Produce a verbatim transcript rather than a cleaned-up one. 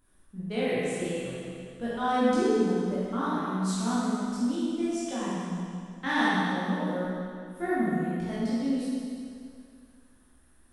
Very safely. But I do know that I am strong enough to meet this dragon, and, moreover, firmly intend to do so.